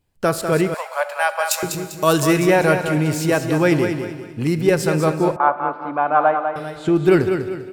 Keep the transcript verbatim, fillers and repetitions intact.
तस्करीको घटनापछि Algeria र Tunisia दुवैले लिबियासँगको आफ्नो सीमानालाई सुदृढ